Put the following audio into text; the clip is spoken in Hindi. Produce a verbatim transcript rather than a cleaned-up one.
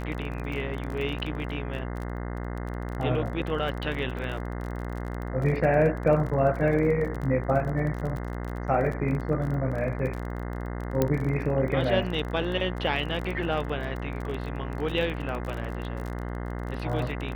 की टीम भी है, यूएई की भी टीम है, ये हाँ। लोग भी थोड़ा अच्छा खेल रहे हैं अब। अभी शायद कब हुआ था ये, नेपाल ने सब साढ़े तीन सौ रन बनाए थे, वो भी बीस ओवर के। शायद नेपाल ने चाइना के खिलाफ बनाए थे कि कोई सी मंगोलिया के खिलाफ बनाए थे शायद, ऐसी कोई सी टीम